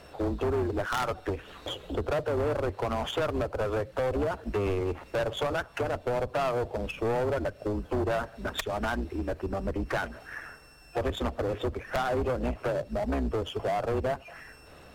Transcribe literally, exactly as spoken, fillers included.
cultura y las artes. Se trata de reconocer la trayectoria de personas que han aportado con su obra la cultura nacional y latinoamericana. Por eso nos pareció que Jairo, en este momento de su carrera,